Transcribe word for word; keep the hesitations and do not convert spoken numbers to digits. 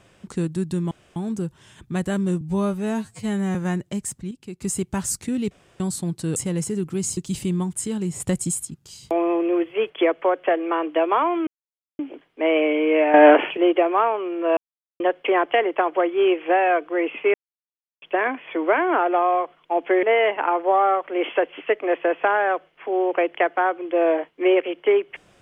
de demande. Madame Boisvert-Canavan explique que c'est parce que les patients sont C L S C de Gracie, ce qui fait mentir les statistiques. On nous dit qu'il n'y a pas tellement de demandes, mais euh, les demandes, euh, notre clientèle est envoyée vers Gracie souvent, alors on peut avoir les statistiques nécessaires pour être capable de mériter